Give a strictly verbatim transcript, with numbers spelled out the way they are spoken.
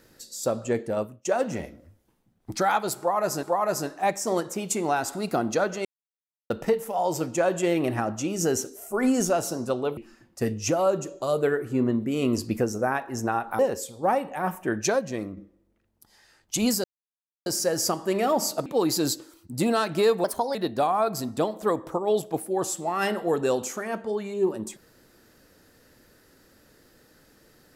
subject of judging. Travis brought us, brought us an excellent teaching last week on judging, the pitfalls of judging, and how Jesus frees us and delivers to judge other human beings, because that is not this. Right after judging, Jesus says something else. He says, do not give what's holy to dogs, and don't throw pearls before swine, or they'll trample you. And